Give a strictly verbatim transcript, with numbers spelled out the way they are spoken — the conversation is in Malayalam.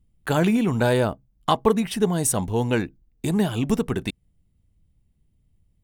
കളിയിൽ ഉണ്ടായ അപ്രതീക്ഷിതമായ സംഭവങ്ങൾ എന്നെ അത്ഭുതപ്പെടുത്തി.